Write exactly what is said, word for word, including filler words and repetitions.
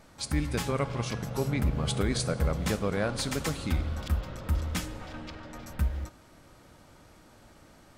Στείλτε τώρα προσωπικό μήνυμα στο Instagram για δωρεάν συμμετοχή.